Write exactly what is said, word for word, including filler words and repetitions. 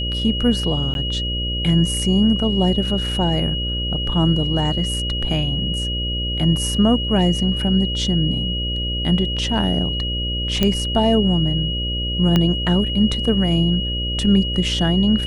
keeper's lodge, and seeing the light of a fire upon the latticed panes, and smoke rising from the chimney, and a child, chased by a woman, running out into the rain to meet the shining